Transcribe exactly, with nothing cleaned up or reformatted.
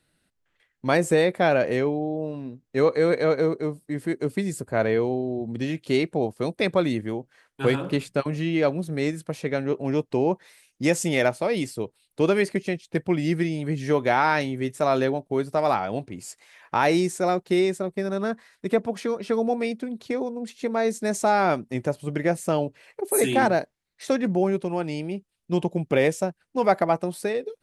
Mas é, cara, eu eu, eu, eu, eu, eu, eu fi- eu fiz isso, cara. Eu me dediquei, pô, foi um tempo ali, viu? Foi Aham. questão de alguns meses pra chegar onde eu onde eu tô. E assim, era só isso. Toda vez que eu tinha tempo livre, em vez de jogar, em vez de, sei lá, ler alguma coisa, eu tava lá, One Piece. Aí, sei lá o quê, sei lá o quê, nananã. Daqui a pouco chegou, chegou um momento em que eu não me sentia mais nessa, entre aspas, obrigação. Eu falei, Sim. cara, estou de boa, eu tô no anime, não tô com pressa, não vai acabar tão cedo.